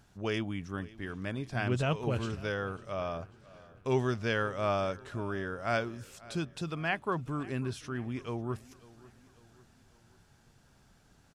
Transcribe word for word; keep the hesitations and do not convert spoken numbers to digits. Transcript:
way we drink beer many times Without over question. their uh, over their uh, career. Uh, to to the macro brew industry, we owe. Ref-